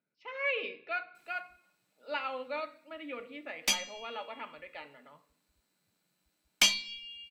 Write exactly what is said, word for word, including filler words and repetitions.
ใช่ก็ก็เราก็ไม่ได้โยนขี้ใส่ใครเพราะว่าเราก็ทำมาด้วยกันนะเนาะ